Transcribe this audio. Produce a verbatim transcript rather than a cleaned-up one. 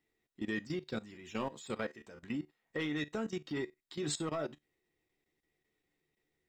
Il est dit qu'un dirigeant serait établi et il est indiqué qu'il sera